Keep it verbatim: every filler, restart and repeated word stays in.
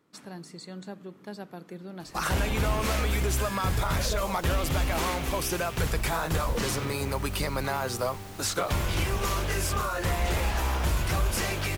Les transicions abruptes a partir d'una certa... I know you don't love me, you just love my poncho. My girl's back at home, posted up at the condo. Doesn't mean that we can't menage though. Let's go. You want this money? Go take it.